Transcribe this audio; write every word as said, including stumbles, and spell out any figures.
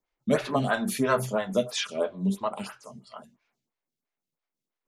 Möchte man einen fehlerfreien Satz schreiben, muss man achtsam sein.